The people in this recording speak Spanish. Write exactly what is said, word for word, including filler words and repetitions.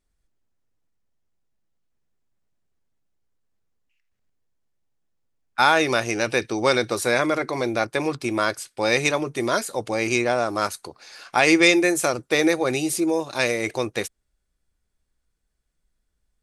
Ah, imagínate tú. Bueno, entonces déjame recomendarte Multimax. Puedes ir a Multimax o puedes ir a Damasco. Ahí venden sartenes buenísimos eh, con